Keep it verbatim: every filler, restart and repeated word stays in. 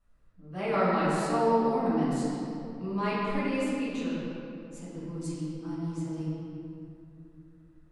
They are my sole ornaments, my prettiest feature, said the Woozy uneasily.